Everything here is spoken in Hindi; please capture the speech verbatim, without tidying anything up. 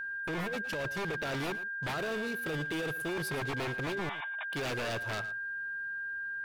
उन्हें चौथी बटालियन बारहवीं फ्रंटियर फोर्स रेजिमेंट में किया गया था।